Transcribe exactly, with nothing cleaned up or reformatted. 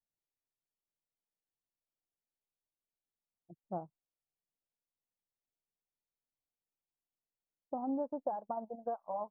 अच्छा। तो हम जैसे चार पांच दिन का ऑफ